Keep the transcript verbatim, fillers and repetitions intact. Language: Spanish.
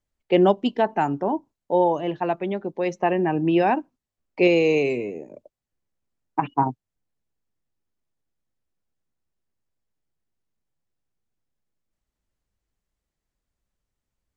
que no pica tanto, o el jalapeño que puede estar en almíbar, que... Ajá.